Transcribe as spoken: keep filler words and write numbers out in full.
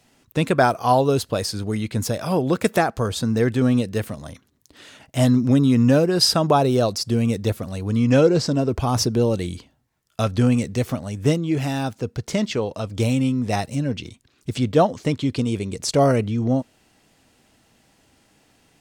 Think about all those places where you can say, oh, look at that person. They're doing it differently. And when you notice somebody else doing it differently, when you notice another possibility of doing it differently, then you have the potential of gaining that energy. If you don't think you can even get started, you won't